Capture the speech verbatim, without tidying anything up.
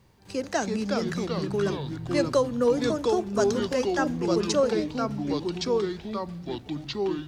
khiến cả nghìn nhân khẩu bị cô lập. Việc cầu nối thôn Thúc và thôn Cây Tăm bị cuốn trôi.